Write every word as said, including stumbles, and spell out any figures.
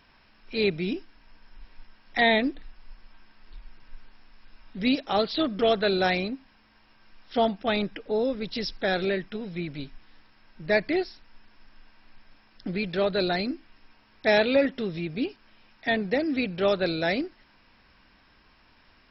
A B, and we also draw the line from point O which is parallel to V B. That is, we draw the line parallel to V B and then we draw the line